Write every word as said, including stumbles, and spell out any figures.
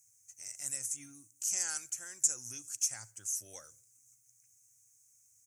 And if you can, turn to Luke chapter four.